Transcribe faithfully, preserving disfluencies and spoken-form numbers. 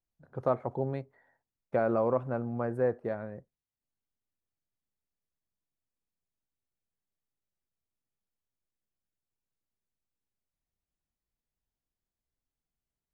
القطاع الحكومي، ك- لو رحنا المميزات يعني.